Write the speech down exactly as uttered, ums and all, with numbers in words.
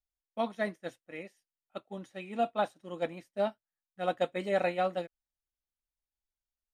Pocs anys després aconseguí la plaça d'organista de la Capella Reial de Granada.